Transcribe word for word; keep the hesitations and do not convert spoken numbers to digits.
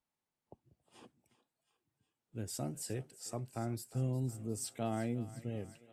The sunset sometimes turns the sky red.